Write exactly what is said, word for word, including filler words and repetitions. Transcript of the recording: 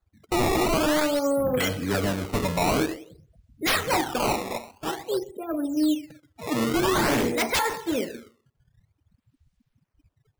Okay, you guys want to click on body? Not like that. Let's be fair with you. Let's have a spin.